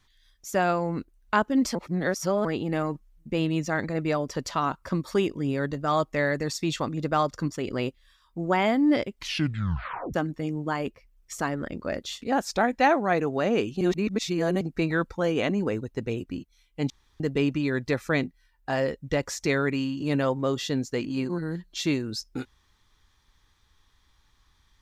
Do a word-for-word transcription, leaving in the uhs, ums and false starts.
So up until nursery, you know, babies aren't going to be able to talk completely or develop their, their speech won't be developed completely. When should you something like sign language? Yeah, start that right away. You know, you need to finger play anyway with the baby, and the baby are different uh, dexterity, you know, motions that you mm-hmm. choose.